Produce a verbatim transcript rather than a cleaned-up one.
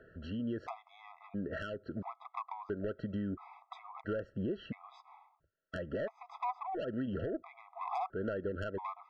genius and how to and what to do to address the issue. I guess. I really hope. Then I don't have a